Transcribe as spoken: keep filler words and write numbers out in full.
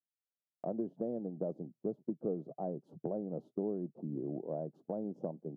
Understanding doesn't, just because I explain a story to you or I explain something